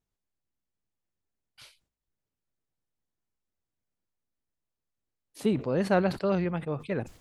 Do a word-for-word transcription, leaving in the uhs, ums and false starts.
Sí, podés hablar todos los idiomas que vos quieras.